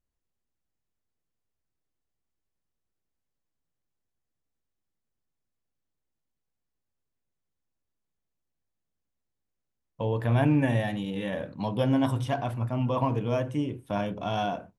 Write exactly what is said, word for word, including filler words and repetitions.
هو كمان يعني موضوع ان انا اخد شقة في مكان بره دلوقتي فهيبقى